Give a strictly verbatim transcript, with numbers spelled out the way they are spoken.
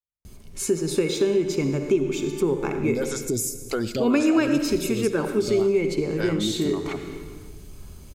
四十岁生日前的第五十座百岳。我们因为一起去日本富士音乐节而认识。